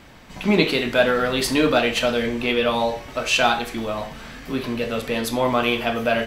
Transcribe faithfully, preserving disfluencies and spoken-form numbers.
communicated better, or at least knew about each other and gave it all a shot, if you will, we can get those bands more money and have a better